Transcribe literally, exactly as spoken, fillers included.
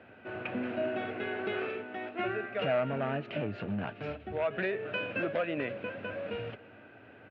Caramelized hazelnuts. Pour appeler le praliné.